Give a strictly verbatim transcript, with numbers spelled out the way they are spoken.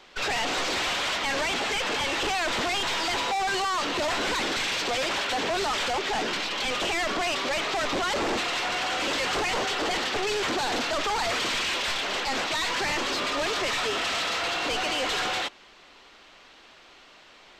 crest, and right six, and care, brake, left four long, don't cut. Brake, left four long, don't cut. And care, brake, right four plus, into crest, left three plus, so go ahead. And flat crest, one fifty. Take it easy.